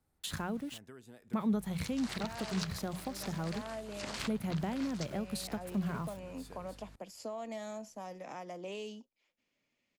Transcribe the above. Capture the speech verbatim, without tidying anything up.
schouders, maar omdat hij geen kracht had om zichzelf vast te houden, gleed hij bijna bij elke stap van haar af.